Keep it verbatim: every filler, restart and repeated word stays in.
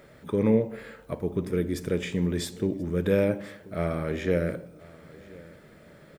výkonu a pokud v registračním listu uvede, že